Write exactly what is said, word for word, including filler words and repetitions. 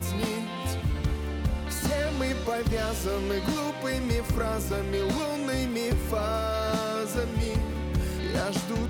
нить. Все мы повязаны глупыми фразами, лунными фазами. Я жду